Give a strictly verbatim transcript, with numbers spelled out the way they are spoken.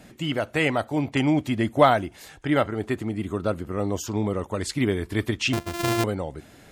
Tema contenuti dei quali prima permettetemi di ricordarvi però il nostro numero al quale scrivere tre tre cinque nove nove